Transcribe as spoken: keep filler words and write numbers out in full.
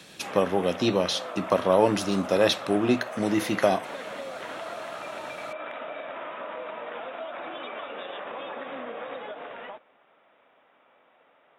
prerrogatives i per raons d'interès públic modificar